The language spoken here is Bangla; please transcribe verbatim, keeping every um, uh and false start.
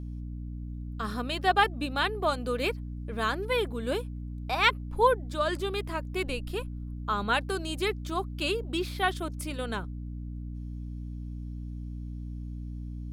আহমেদাবাদ বিমানবন্দরের রানওয়েগুলোয় এক ফুট জল জমে থাকতে দেখে আমার তো নিজের চোখকেই বিশ্বাস হচ্ছিল না!